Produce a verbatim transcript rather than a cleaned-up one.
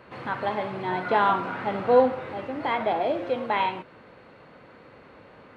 hoặc là hình tròn, hình vuông, là chúng ta để trên bàn.